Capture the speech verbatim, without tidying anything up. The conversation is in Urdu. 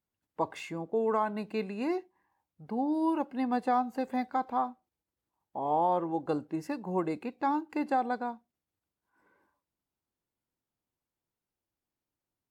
پکشیوں کو اڑانے کے لیے دور اپنے مچان سے پھینکا تھا اور وہ غلطی سے گھوڑے کی ٹانگ کے جا لگا۔